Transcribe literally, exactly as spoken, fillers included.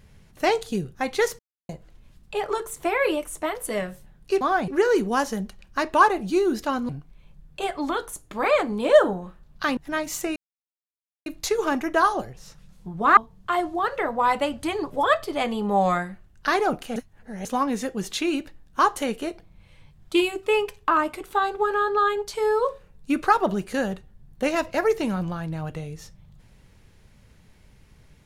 Thank you. I just bought it. It looks very expensive. It mine really wasn't. I bought it used online. It looks brand new. I and I saved two hundred dollars. Wow. I wonder why they didn't want it anymore. I don't care. As long as it was cheap, I'll take it. Do you think I could find one online too? You probably could. They have everything online nowadays.